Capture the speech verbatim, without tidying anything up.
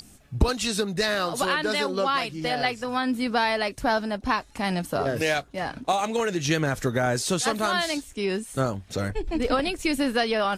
bunches them down so and it doesn't look white. like he They're has. like the ones you buy like twelve in a pack kind of socks. Yes. Yeah. yeah. Uh, I'm going to the gym after, guys. So sometimes... That's not an excuse. Oh, sorry. The only excuse is that you're on